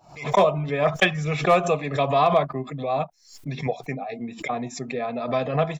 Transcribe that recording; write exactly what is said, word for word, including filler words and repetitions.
geworden wäre, weil ich so stolz auf den Rhabarberkuchen war. Und ich mochte ihn eigentlich gar nicht so gerne. Aber dann habe ich